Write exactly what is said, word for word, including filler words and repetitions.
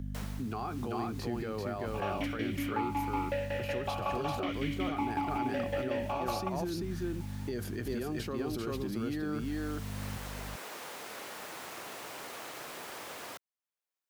not going not to going go, to out, go out and trade, trade for a shortstop. Shortstop. At least not now. Not now. You know, off season. Off season. If if, if Young if struggles the rest of the year.